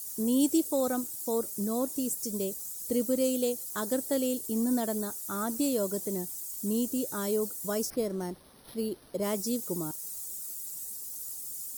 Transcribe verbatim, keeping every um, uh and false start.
നീതി forum four north ഈസ്റ്റിൻ്റെ ത്രിപുരയിലെ അഗർത്തലയിൽ ഇന്ന് നടന്ന ആദ്യ യോഗത്തിന് നീതി ആയോഗ് വൈസ് ചെയർമാൻ ശ്രീ രാജീവ് കുമാർ